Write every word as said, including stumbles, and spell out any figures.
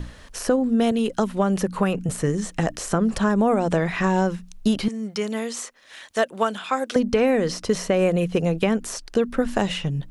So many of one's acquaintances at some time or other have eaten dinners that one hardly dares to say anything against the profession.